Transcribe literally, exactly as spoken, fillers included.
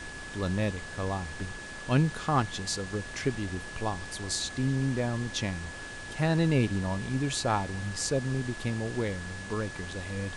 Planetic Calliope, unconscious of retributive plots, was steaming down the channel, cannonading on either side when he suddenly became aware of breakers ahead.